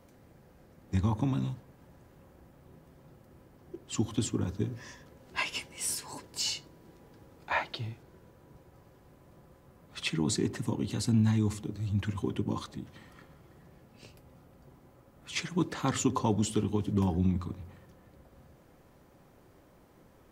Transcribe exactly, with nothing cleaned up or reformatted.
نگاه کن منو. سوخت صورته؟ اگه نیسوخت چی؟ اگه؟ چرا واسه اتفاقی که اصلا نیفتاده اینطوری خودتو باختی؟ چرا با ترس و کابوس داری خودتو داغون میکنی؟